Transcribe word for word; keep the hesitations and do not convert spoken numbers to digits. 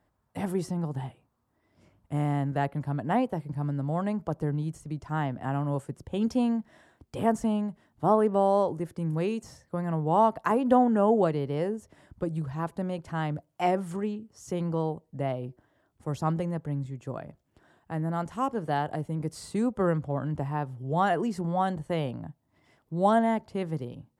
every single day. And that can come at night, that can come in the morning, but there needs to be time. I don't know if it's painting, dancing, volleyball, lifting weights, going on a walk. I don't know what it is, but you have to make time every single day for something that brings you joy. And then on top of that, I think it's super important to have one, at least one thing, one activity